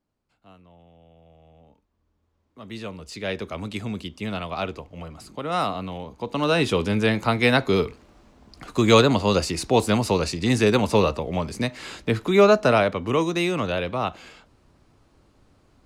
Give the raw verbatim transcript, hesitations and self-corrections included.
あのーまあ、ビジョンの違いとか向き不向きっていうのがあると思います。これはあの事の大小全然関係なく、副業でもそうだし、スポーツでもそうだし、人生でもそうだと思うんですね。で、副業だったらやっぱブログで言うのであれば、